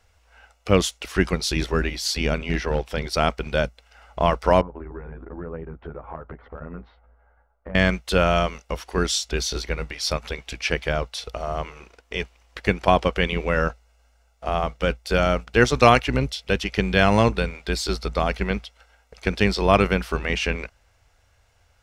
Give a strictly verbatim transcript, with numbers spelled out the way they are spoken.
post frequencies where they see unusual things happen that are probably re related to the HAARP experiments. And um, of course, this is going to be something to check out. Um, it can pop up anywhere, uh, but uh, there's a document that you can download, and this is the document. It contains a lot of information.